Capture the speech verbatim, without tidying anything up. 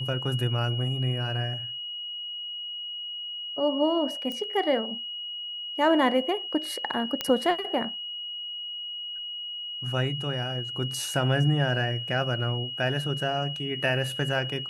पर कुछ दिमाग में ही नहीं आ रहा है। ओहो, स्केचिंग कर रहे हो? क्या बना रहे थे? कुछ आ, कुछ सोचा है क्या? वही तो यार, कुछ समझ नहीं आ रहा है क्या बनाऊं। पहले सोचा कि टेरेस पे जाके